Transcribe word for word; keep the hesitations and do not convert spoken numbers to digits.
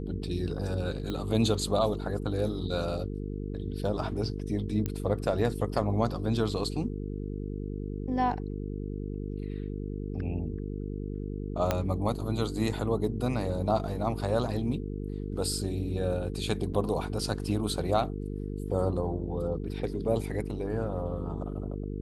كنت الافنجرز بقى والحاجات اللي هي ال- اللي فيها الاحداث الكتير دي اتفرجت عليها، اتفرجت على مجموعه افنجرز اصلا. لا. مم. آه، مجموعه افنجرز دي حلوه جدا، هي نع- اي نعم خيال علمي، بس هي تشدك برضو، احداثها كتير وسريعه. فلو بتحب بقى الحاجات اللي هي